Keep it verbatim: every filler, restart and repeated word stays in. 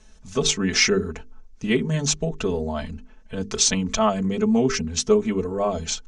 Thus reassured, the ape man spoke to the lion and at the same time made a motion as though he would arise.